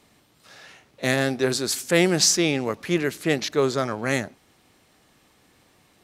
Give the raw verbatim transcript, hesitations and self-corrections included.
And there's this famous scene where Peter Finch goes on a rant.